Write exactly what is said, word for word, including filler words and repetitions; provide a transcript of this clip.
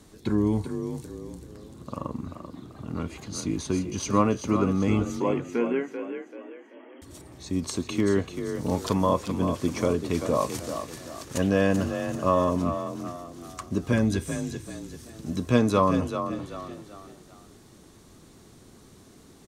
through. Um, I don't know if you can see it. So you just run it through the main flight feather. See, it's secure. It won't come off even if they try to take off. And then um, depends if depends on